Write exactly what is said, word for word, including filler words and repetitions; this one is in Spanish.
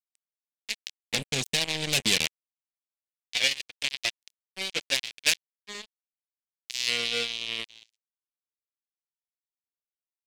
en el océano o en la tierra. A ver, eh,